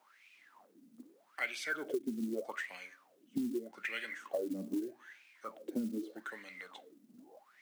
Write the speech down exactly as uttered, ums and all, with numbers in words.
I decided to give the water try, using the dragonfly library that Tim has recommended.